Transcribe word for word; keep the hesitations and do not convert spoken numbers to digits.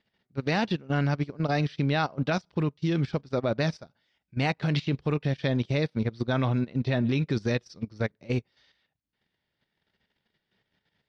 bewertet und dann habe ich unten reingeschrieben, ja, und das Produkt hier im Shop ist aber besser. Mehr könnte ich dem Produkthersteller nicht helfen. Ich habe sogar noch einen internen Link gesetzt und gesagt, ey,